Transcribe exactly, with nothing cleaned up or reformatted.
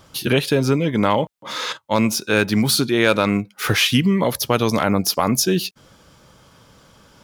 ich recht entsinne, genau. Und äh, die musstet ihr ja dann verschieben auf zwanzig einundzwanzig.